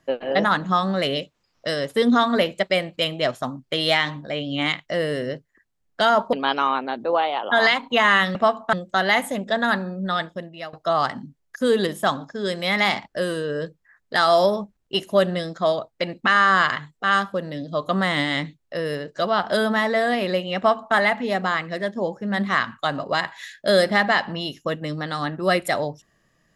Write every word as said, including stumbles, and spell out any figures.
เก็นอนออห้องเล็กเออซึ่งห้องเล็กจะเป็นเตียงเดี่ยวสองเตียงอะไรอย่างเงี้ยเออก็พวก ตื่นมานอนนะด้วยอ่ะเหรอตอนแรกยังเพราะตอนตอนแรกเซนก็นอนนอนคนเดียวก่อนคืนหรือสองคืนเนี่ยแหละเออแล้วอีกคนหนึ่งเขาเป็นป้าป้าคนหนึ่งเขาก็มาเออก็บอกเออมาเลยอะไรเงี้ยเพราะตอนแรกพยาบาลเขาจะโทรขึ้นมาถามก่อนบอกว่าเออถ้าแบบมีอีกคนหนึ่งมานอนด้วยจะโอเค